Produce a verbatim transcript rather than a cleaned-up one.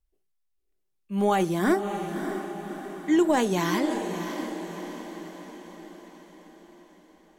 moyen, loyal,